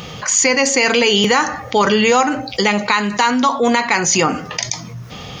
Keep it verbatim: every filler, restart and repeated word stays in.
accede ser leída por Lorne cantando una canción.